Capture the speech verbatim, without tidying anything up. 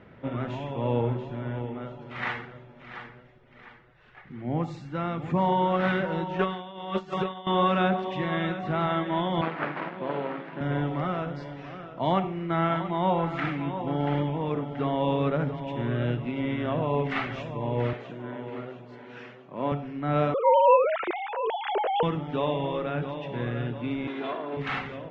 مصطفی اجاز دارد که تمام فاطمت آن نمازی قرب دارد که قیامش فاطمت آن نمازی قرب دارد که قیامش